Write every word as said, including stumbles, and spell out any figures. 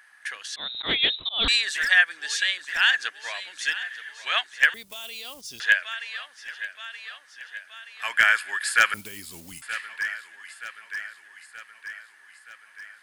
These are having the same kinds of problems that, well, everybody else is having. Our guys work seven days a week. Seven days a week. Seven days a week. Seven days a week. Seven days a week.